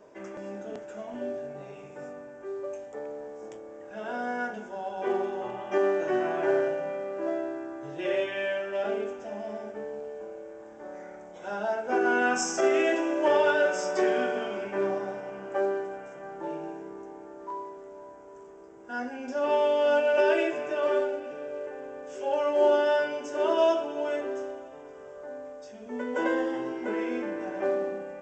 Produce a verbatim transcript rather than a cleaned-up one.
Good company, and of all the harm that e'er I've done, alas, it was to none of me, and all I've done for want of wit to memory now